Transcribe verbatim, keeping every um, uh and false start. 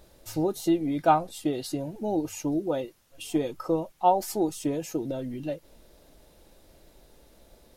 辐鳍鱼纲血形目鼠尾鳕科凹腹鳕属的鱼类。